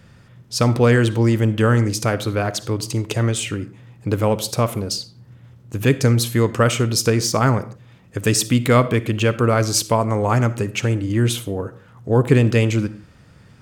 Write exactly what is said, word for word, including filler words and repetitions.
Some players believe enduring these types of acts builds team chemistry and develops toughness. The victims feel pressure to stay silent. If they speak up, it could jeopardize a spot in the lineup they've trained years for, or could endanger the